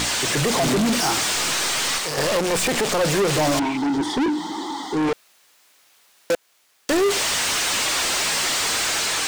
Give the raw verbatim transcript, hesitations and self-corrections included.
le public en deux mille un. Elle ne fait que traduire dans le dessus.